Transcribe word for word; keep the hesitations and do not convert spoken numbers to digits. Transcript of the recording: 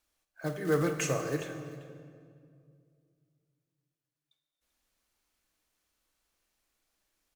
Have you ever tried?